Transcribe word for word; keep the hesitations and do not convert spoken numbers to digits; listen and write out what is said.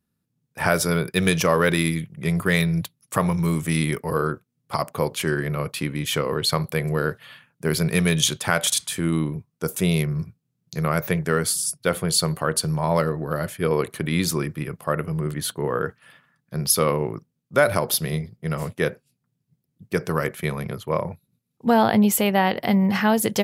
has an image already ingrained from a movie or pop culture, you know, a T V show or something where there's an image attached to the theme. You know, I think there's definitely some parts in Mahler where I feel it could easily be a part of a movie score. And so that helps me, you know, get get the right feeling as well. Well, and you say that, and how is it